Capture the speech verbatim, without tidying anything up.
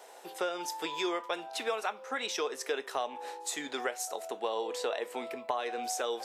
firms for Europe, and to be honest, I'm pretty sure it's going to come to the rest of the world so everyone can buy themselves